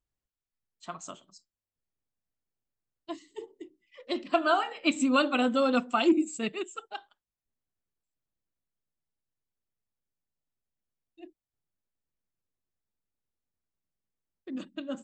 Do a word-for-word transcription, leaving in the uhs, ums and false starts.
Ya pasó, ya pasó. El carnaval es igual para todos los países. No, no